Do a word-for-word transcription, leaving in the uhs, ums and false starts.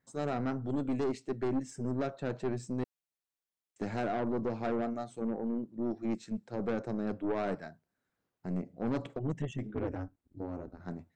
Buna rağmen bunu bile işte belli sınırlar çerçevesinde işte her avladığı hayvandan sonra onun ruhu için Tavbe Atana'ya dua eden, hani ona ona teşekkür eden bu arada hani